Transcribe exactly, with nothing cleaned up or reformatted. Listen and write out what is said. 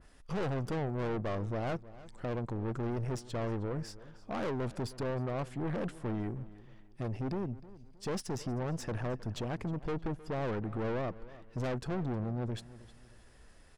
"Oh, don't worry about that," cried Uncle Wiggily in his jolly voice. "I'll lift the stone off your head for you." And he did, just as he once had helped a Jack-in-the-Pulpit flower to grow up, as I've told you in another story.